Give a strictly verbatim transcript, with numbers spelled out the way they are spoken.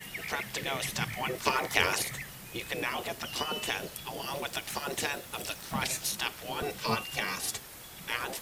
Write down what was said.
Prep to Go Step one podcast. You can now get the content along with the content of the Crush Step one podcast at